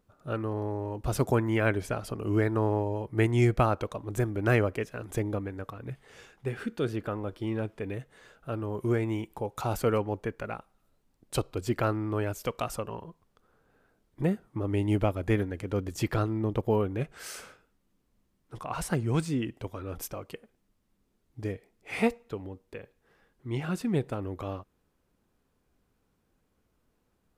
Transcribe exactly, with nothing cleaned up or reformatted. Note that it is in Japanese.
あのパソコンにあるさ、その上のメニューバーとかも全部ないわけじゃん、全画面の中はね。でふと時間が気になってね、あの上にこうカーソルを持ってったらちょっと時間のやつとか、そのね、まあ、メニューバーが出るんだけど、で時間のところにね、なんか朝よじとかなってたわけで、えっと思って見始めたのが